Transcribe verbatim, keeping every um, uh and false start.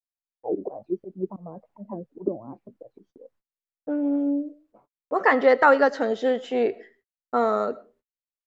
博物馆这些地方吗？看看古董啊什么的这些。嗯，我感觉到一个城市去，呃，